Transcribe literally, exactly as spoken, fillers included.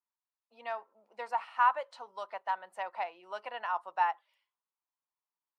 you know, there's a habit to look at them and say, okay, you look at an alphabet,